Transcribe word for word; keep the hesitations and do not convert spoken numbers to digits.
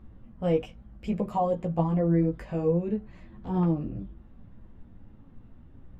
Like, people call it the Bonnaroo Code. Um,